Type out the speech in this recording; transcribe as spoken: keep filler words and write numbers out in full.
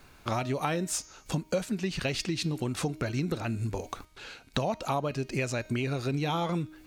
Radio eins vom öffentlich-rechtlichen Rundfunk Berlin-Brandenburg. Dort arbeitet er seit mehreren Jahren